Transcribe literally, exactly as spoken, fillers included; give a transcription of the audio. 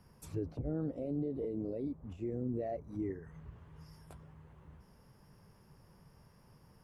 The term ended in late June that year.